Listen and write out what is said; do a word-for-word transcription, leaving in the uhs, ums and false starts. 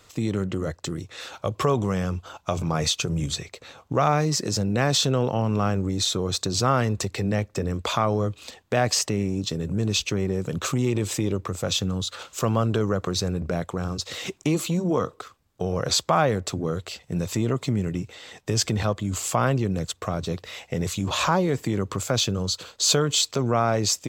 Theater Directory, a program of Maestro Music. Rise is a national online resource designed to connect and empower backstage and administrative and creative theater professionals from underrepresented backgrounds. If you work or aspire to work in the theater community, this can help you find your next project. And if you hire theater professionals, search the Rise